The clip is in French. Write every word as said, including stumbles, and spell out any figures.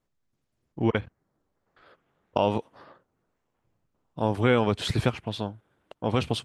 Ouais. En, v- en vrai, on va tous les faire, je pense, hein. En vrai, je pense